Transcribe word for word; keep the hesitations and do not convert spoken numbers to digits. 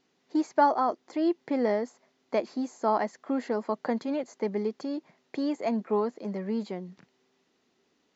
he spelled out three pillars that he saw as crucial for continued stability peace and growth in the region